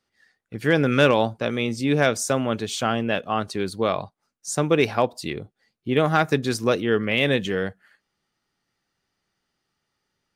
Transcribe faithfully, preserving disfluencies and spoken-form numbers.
If you're in the middle, that means you have someone to shine that onto as well. Somebody helped you. You don't have to just let your manager